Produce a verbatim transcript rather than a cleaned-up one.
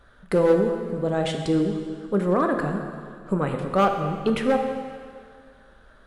Go, what I should do, when Veronica, whom I had forgotten, interrupted.